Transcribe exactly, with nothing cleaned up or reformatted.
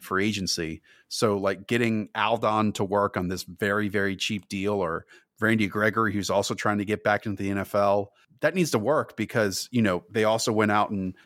free agency. So like getting Aldon to work on this very, very cheap deal, or Randy Gregory, who's also trying to get back into the N F L, that needs to work because, you know, they also went out and